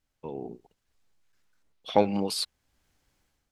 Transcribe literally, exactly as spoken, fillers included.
وحمص